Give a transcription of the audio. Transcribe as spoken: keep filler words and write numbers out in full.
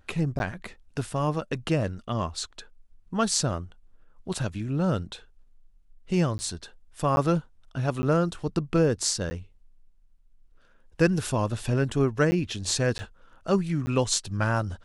came back, the father again asked, "My son, what have you learnt?" He answered, "Father, I have learnt what the birds say." Then the father fell into a rage and said, "O you lost man,